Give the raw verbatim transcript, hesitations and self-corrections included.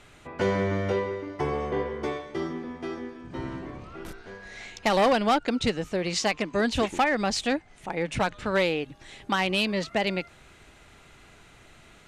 Hello and welcome to the thirty-second Burnsville Fire Muster Fire Truck Parade. My name is Betty Mc...